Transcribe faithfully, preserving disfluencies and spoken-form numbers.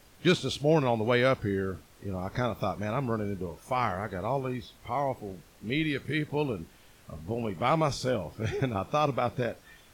just this morning on the way up here, you know, I kind of thought, man, I'm running into a fire. I got all these powerful media people and I'm only by myself. And I thought about that